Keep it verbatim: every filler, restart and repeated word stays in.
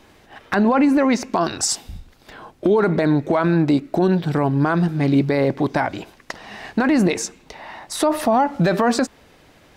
And what is the response? Urbem quam dicunt Romam melibee putavi. Notice this. So far, the verses